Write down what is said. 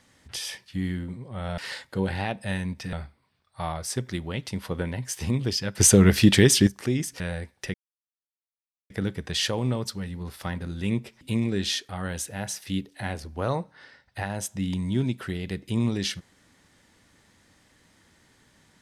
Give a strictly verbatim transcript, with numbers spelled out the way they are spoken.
you uh, go ahead and uh, are simply waiting for the next English episode of Future Histories, please uh, take a look at the show notes where you will find a link English R S S feed as well as the newly created English